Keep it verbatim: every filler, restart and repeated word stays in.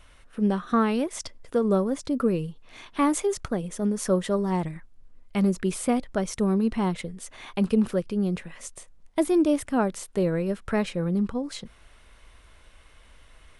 from the highest to the lowest degree, has his place on the social ladder, and is beset by stormy passions and conflicting interests, as in Descartes' theory of pressure and impulsion.